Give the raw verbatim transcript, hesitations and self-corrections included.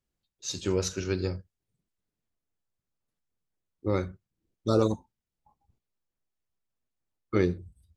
si tu vois ce que je veux dire. Ouais. Alors, oui.